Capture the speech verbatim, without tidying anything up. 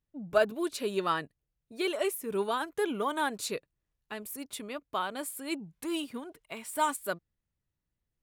بدبو چھےٚ یوان ییٚلہ أسۍ رُوان تہٕ لونان چھ، امہ سۭتۍ چھ مےٚ پانس سۭتۍ دٕے ہُنٛد احساس سپدان۔